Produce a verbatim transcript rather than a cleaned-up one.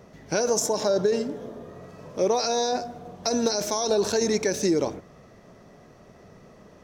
هذا الصحابي رأى أن أفعال الخير كثيرة،